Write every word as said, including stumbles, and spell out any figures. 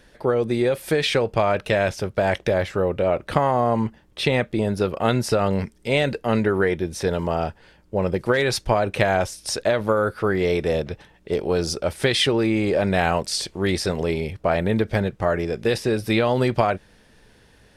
Row, the official podcast of back dash row dot com, champions of unsung and underrated cinema, one of the greatest podcasts ever created. It was officially announced recently by an independent party that this is the only pod